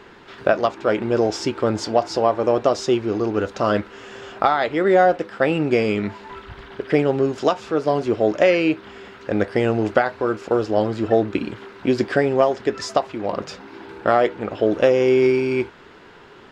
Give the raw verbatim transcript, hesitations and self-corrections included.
that left, right, middle sequence whatsoever, though it does save you a little bit of time. Alright, here we are at the crane game. The crane will move left for as long as you hold A, and the crane will move backward for as long as you hold B. Use the crane well to get the stuff you want. Alright, I'm going to hold A,